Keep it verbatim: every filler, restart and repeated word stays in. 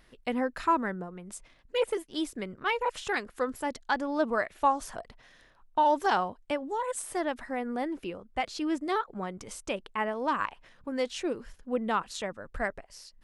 In her calmer moments, Missus Eastman might have shrunk from such a deliberate falsehood, although it was said of her in Lynnfield that she was not one to stick at a lie when the truth would not serve her purpose.